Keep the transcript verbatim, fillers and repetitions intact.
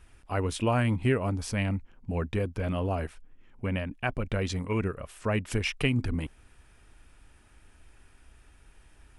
I was lying here on the sand, more dead than alive, when an appetizing odor of fried fish came to me.